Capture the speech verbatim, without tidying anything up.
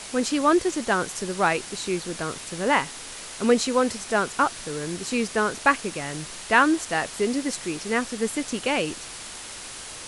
When she wanted to dance to the right, the shoes would dance to the left, and when she wanted to dance up the room, the shoes danced back again, down the steps, into the street and out of the city gate.